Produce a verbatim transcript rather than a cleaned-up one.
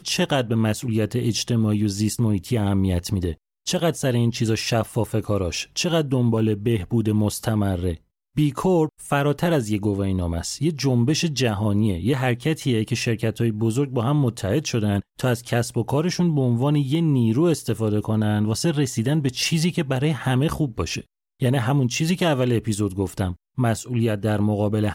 چقدر به مسئولیت اجتماعی و زیست محیطی اهمیت میده، چقدر سر این چیزا شفافه کاراش، چقدر دنبال بهبود مستمره. بی کورپ فراتر از یه گواهینامه است، یه جنبش جهانیه، یه حرکتیه که شرکت‌های بزرگ با هم متحد شدن تا از کسب و کارشون به عنوان یه نیرو استفاده کنن واسه رسیدن به چیزی که برای همه خوب باشه. یعنی همون چیزی که اول اپیزود گفتم، مسئولیت در مقابل